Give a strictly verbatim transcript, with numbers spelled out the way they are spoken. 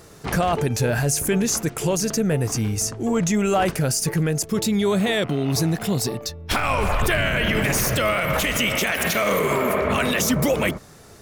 Carpenter has finished the closet amenities. Would you like us to commence putting your hairballs in the closet? How dare you disturb Kitty Cat Cove! Unless you brought my